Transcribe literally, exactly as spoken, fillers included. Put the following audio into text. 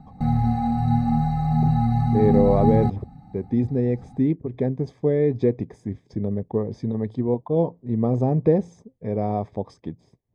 Pero a ver, de Disney X D, porque antes fue Jetix, si, si no me, acue- si no me equivoco, y más antes era Fox Kids.